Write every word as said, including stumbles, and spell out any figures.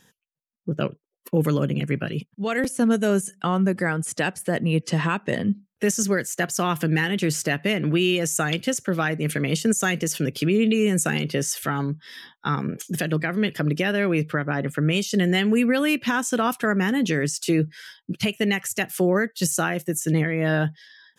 without overloading everybody. What are some of those on the ground steps that need to happen? This is where it steps off and managers step in. We as scientists provide the information. Scientists from the community and scientists from um, the federal government come together. We provide information, and then we really pass it off to our managers to take the next step forward, decide if it's an area